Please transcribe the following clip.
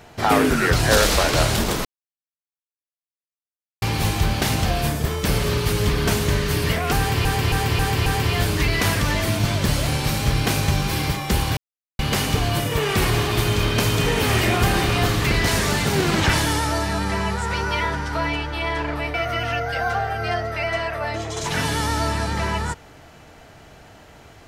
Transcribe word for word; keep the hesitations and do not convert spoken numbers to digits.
Powers of the air terrified us.